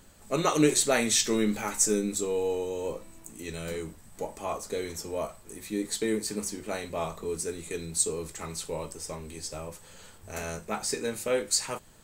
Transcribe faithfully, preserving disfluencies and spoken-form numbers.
I'm not going to explain strumming patterns or, you know, what parts go into what. If you're experienced enough to be playing bar chords, then you can sort of transcribe the song yourself. Uh, that's it then, folks. Have